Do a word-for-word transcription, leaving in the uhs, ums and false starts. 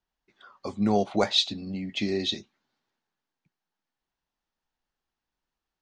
of northwestern New Jersey.